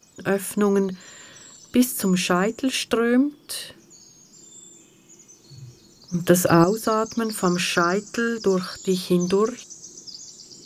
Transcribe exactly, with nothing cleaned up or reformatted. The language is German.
Öffnungen bis zum Scheitel strömt und das Ausatmen vom Scheitel durch dich hindurch